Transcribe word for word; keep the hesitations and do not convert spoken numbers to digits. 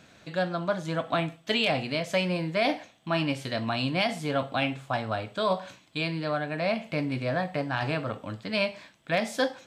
Figure number zero point three ಆಗಿದೆ. Sign ಏನಿದೆ minus ಇದೆ, ಮೈನಸ್ ಝೀರೋ ಪಾಯಿಂಟ್ ಫೈವ್ ಆಯಿತು. ಏನಿದೆ ಹೊರಗಡೆ ಟೆನ್ ಇದೆಯಲ್ಲ, ಟೆನ್ ಹಾಗೆ ಬರ್ಕೊಳ್ತೀನಿ. ಪ್ಲಸ್